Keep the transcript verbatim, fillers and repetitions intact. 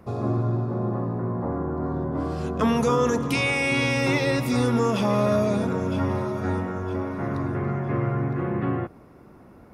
I'm gonna give you my heart.